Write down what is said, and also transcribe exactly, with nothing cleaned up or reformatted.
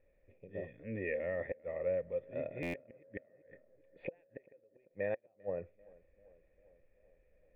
You know? Yeah, yeah, I hate all that, but uh, he, he, he, slap dick of the week, man. I got one.